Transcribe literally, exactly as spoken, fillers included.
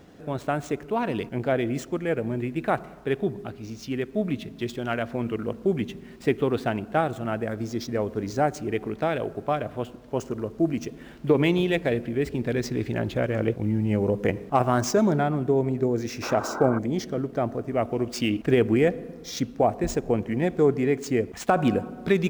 constant sectoarele în care riscurile rămân ridicate, precum achizițiile publice, gestionarea fondurilor publice, sectorul sanitar, zona de avize și de autorizații, recrutarea, ocuparea posturilor publice, domeniile care privesc interesele financiare ale Uniunii Europene. Avansăm în anul două mii douăzeci și șase, convinși că lupta împotriva corupției trebuie și poate să continue pe o direcție stabilă, predictibilă,